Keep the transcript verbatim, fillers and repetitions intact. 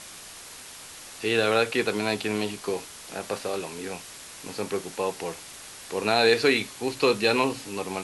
Sí, la verdad que también aquí en México ha pasado lo mismo. No se han preocupado por, por nada de eso y justo ya nos normalizamos.